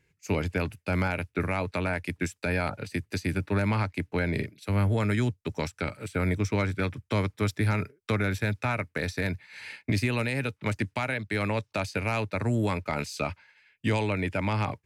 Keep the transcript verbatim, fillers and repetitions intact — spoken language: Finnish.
suositeltu tai määrätty rautalääkitystä ja sitten siitä tulee mahakipuja, niin se on vähän huono juttu, koska se on niin kuin suositeltu toivottavasti ihan todelliseen tarpeeseen. Niin silloin ehdottomasti parempi on ottaa se rauta ruuan kanssa, jolloin niitä maha,